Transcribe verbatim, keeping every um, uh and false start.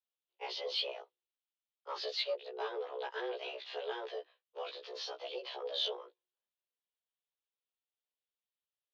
essentieel. Als het schip de baan rond de aarde heeft verlaten, wordt het een satelliet van de zon.